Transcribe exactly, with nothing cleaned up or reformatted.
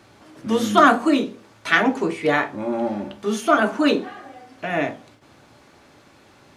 不算会谈科学，嗯，不算会，哎。